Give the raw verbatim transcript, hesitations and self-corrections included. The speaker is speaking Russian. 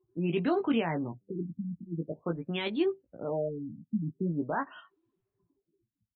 не ребенку реально, подходит не один, да,